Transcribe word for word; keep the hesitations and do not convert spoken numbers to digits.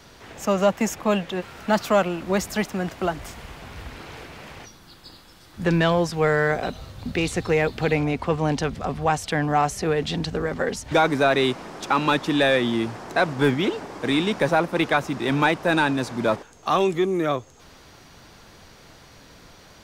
So that is called uh, natural waste treatment plant. The mills were uh, basically outputting the equivalent of, of Western raw sewage into the rivers. Really sulfuric acid